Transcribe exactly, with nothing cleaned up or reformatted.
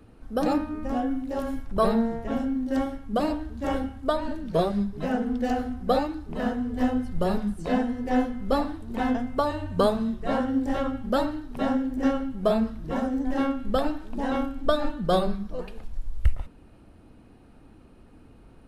Bum bum bum bum bum bum bum bum bum bum bum bum bum bum. Okay.